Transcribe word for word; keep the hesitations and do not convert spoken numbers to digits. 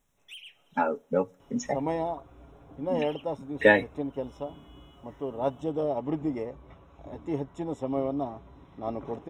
ಹೌದು ಹೌದು ಸರ್. ಸಮಯ ಇನ್ನೂ ಎರಡು ತಾಸು ದಿವಸ ಹೆಚ್ಚಿನ ಕೆಲಸ ಮತ್ತು ರಾಜ್ಯದ ಅಭಿವೃದ್ಧಿಗೆ ಅತಿ ಹೆಚ್ಚಿನ ಸಮಯವನ್ನು ನಾನು ಕೊಡ್ತೀನಿ.